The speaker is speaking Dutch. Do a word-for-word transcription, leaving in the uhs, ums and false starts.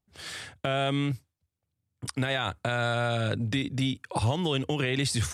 Um, nou ja, uh, die, die handel in onrealistische